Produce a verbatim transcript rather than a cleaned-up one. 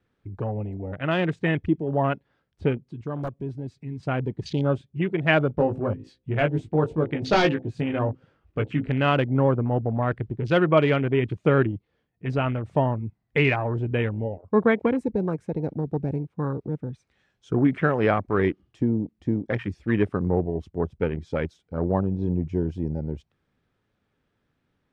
go anywhere. And I understand people want to, to drum up business inside the casinos. You can have it both ways. You have your sportsbook inside your casino, but you cannot ignore the mobile market because everybody under the age of thirty is on their phone eight hours a day or more. Well, Greg, what has it been like setting up mobile betting for Rivers? So we currently operate two, two, actually three different mobile sports betting sites. Uh, one is in New Jersey, and then there's